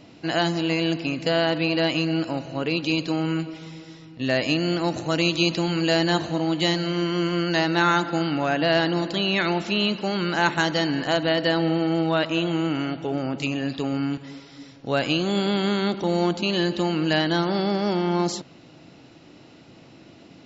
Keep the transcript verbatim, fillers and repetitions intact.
أهل الكتاب لئن أخرجتم لئن أخرجتم لنخرجن معكم ولا نطيع فيكم أحدا أبدا وإن قوتلتم وإن قوتلتم لننصرنكم